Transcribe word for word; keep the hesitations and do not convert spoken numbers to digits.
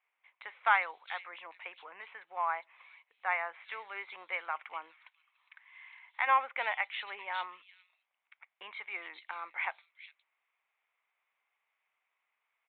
to fail Aboriginal people, and this is why they are still losing their loved ones. And I was going to actually um, interview um, perhaps